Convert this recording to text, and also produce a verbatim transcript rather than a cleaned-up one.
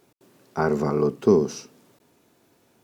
Αρβαλωτός.